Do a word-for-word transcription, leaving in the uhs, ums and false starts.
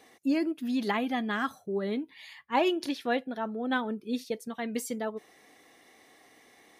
irgendwie leider nachholen. Eigentlich wollten Ramona und ich jetzt noch ein bisschen darüber